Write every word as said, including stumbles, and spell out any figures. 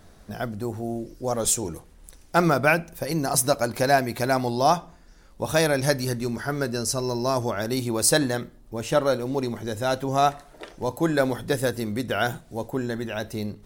عبده ورسوله. أما بعد، فإن أصدق الكلام كلام الله، وخير الهدي هدي محمد صلى الله عليه وسلم، وشر الأمور محدثاتها، وكل محدثة بدعة، وكل بدعة